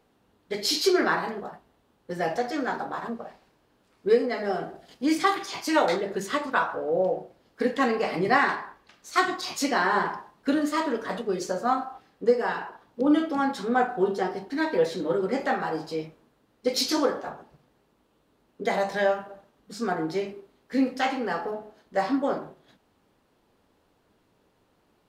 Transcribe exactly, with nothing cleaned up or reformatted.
근데 지침을 말하는 거야. 그래서 나 짜증나다 말한 거야. 왜냐면 이 사주 자체가 원래 그 사주라고. 그렇다는 게 아니라 사주 자체가 그런 사주를 가지고 있어서 내가 오 년 동안 정말 보이지 않게 편하게 열심히 노력을 했단 말이지. 이제 지쳐버렸다고. 이제 알아들어요? 무슨 말인지? 그러니 짜증나고 내가 한번